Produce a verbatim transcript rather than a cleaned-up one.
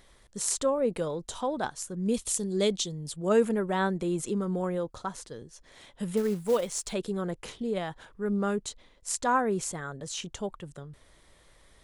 The story girl told us the myths and legends woven around these immemorial clusters, her very voice taking on a clear, remote, starry sound as she talked of them.